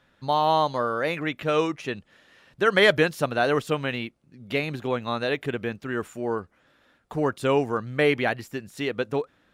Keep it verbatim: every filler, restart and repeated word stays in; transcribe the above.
mom or angry coach, and there may have been some of that. There were so many games going on that it could have been three or four courts over. Maybe I just didn't see it. But the